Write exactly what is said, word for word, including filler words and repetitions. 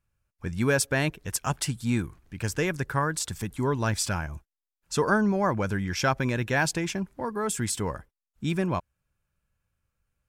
With U S Bank, it's up to you because they have the cards to fit your lifestyle. So earn more whether you're shopping at a gas station or grocery store, even while